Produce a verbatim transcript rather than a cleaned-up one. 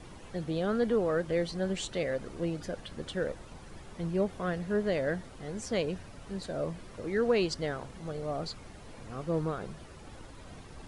and beyond the door there's another stair that leads up to the turret, and you'll find her there, and safe, and so go your ways now, Moneylaws, and I'll go mine.